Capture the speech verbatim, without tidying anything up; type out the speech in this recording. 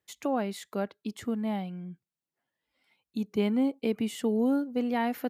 historisk godt i turneringen. I denne episode vil jeg fortælle